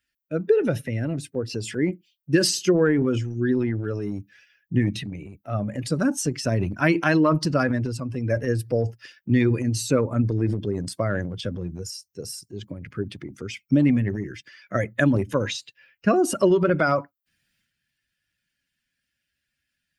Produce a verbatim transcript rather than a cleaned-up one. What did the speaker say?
a bit of a fan of sports history, this story was really, really new to me. Um, and so that's exciting. I, I love to dive into something that is both new and so unbelievably inspiring, which I believe this this is going to prove to be for many, many readers. All right, Emily, first, tell us a little bit about